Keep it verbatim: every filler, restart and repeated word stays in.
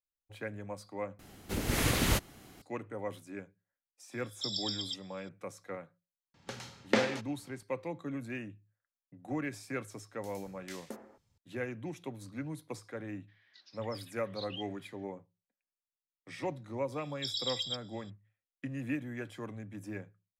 Молчание Москва. Скорбь о вожде. Сердце болью сжимает тоска. Я иду средь потока людей. Горе сердце сковало мое. Я иду, чтоб взглянуть поскорей на вождя дорогого чело. Жжет глаза мои страшный огонь, и не верю я черной беде.